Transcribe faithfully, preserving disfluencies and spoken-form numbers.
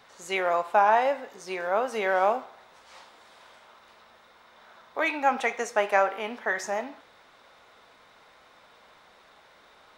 zero five zero zero, or you can come check this bike out in person.